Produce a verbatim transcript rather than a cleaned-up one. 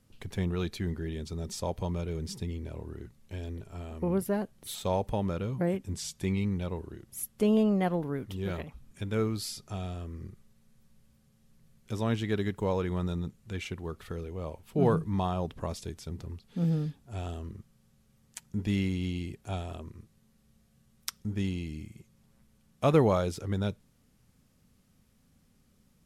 contain really two ingredients, and that's saw palmetto and stinging nettle root. And um, what was that? Saw palmetto right. and stinging nettle root. Stinging nettle root. Yeah. Okay. And those, um, as long as you get a good quality one, then they should work fairly well for mm-hmm. mild prostate symptoms. Mm-hmm. Um, the um, the otherwise, I mean that